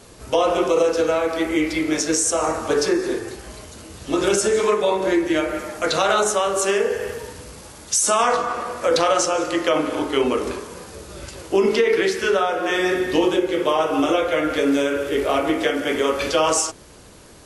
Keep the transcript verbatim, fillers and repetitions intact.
बाद में पता चला कि अस्सी में से साठ बच्चे थे। मदरसे के ऊपर बम फेंक दिया। अठारह साल से साठ अठारह साल की कम की उम्र थे। उनके एक रिश्तेदार ने दो दिन के बाद मलाकंड के अंदर एक आर्मी कैंप में गया और पचास